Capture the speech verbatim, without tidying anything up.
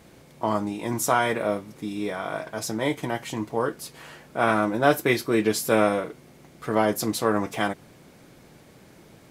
on the inside of the uh, S M A connection ports, um, and that's basically just to provide some sort of mechanical